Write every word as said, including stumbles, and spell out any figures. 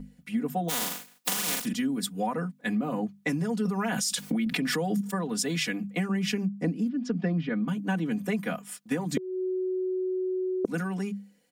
beautiful lawn. To do is water and mow, and they'll do the rest. Weed control, fertilization, aeration, and even some things you might not even think of. They'll do literally